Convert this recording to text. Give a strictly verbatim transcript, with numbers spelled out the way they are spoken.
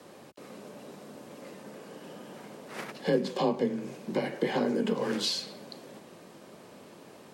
Heads popping back behind the doors.